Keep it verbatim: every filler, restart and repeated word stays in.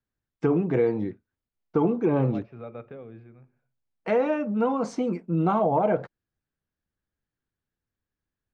tão grande, tão grande. Traumatizado até hoje, né? É, não, assim, na hora,